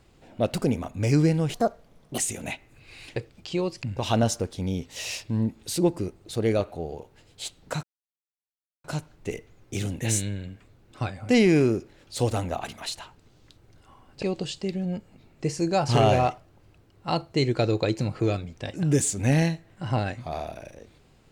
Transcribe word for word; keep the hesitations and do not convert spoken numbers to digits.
まあ、特にまあ目上の人ですよね。気をつけと話すときに、うん、すごくそれがこう引っかかっているんです、うんうんはいはい、っていう相談がありました。しようとしてるんですがそれが合っているかどうかいつも不安みたいなですね。はい、はい